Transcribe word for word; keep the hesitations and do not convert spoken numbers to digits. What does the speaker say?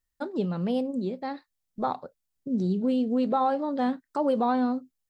gì mà men gì đó ta, Bo, gì We We Boy phải không ta? Có We Boy không?